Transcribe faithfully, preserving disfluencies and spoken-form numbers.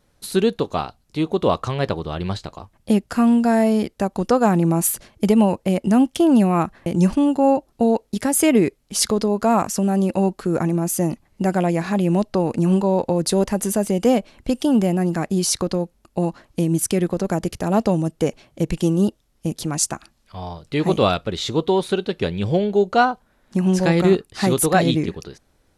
するとかっていうことは考えたことはありましたか？え考えたことがあります。えでもえ南京にはえ日本語を活かせる仕事がそんなに多くありません。だからやはりもっと日本語を上達させて、北京で何かいい仕事をえ見つけることができたらと思ってえ北京にえ来ました。あということはやっぱり仕事をするときは日本語が使える仕事がいいということです。